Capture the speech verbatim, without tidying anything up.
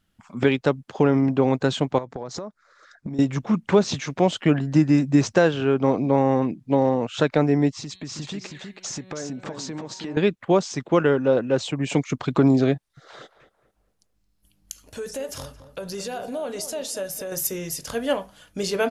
véritable problème d'orientation par rapport à ça. Mais du coup, toi, si tu penses que l'idée des, des stages dans, dans, dans chacun des métiers spécifiques, c'est pas une- forcément ce qui aiderait, toi, c'est quoi le- la, la solution que tu préconiserais? Peut-être, euh, déjà, non, les stages, ça, ça, c'est c'est très bien. Mais j'ai même